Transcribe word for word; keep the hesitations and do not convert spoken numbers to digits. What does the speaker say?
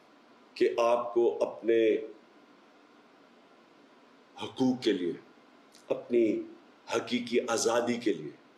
कि आपको अपने हकूक के लिए, अपनी हकीकी आज़ादी के लिए